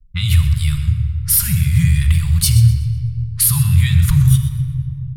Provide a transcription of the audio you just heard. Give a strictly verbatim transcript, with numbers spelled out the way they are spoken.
永迎岁月流金，宋韵烽火。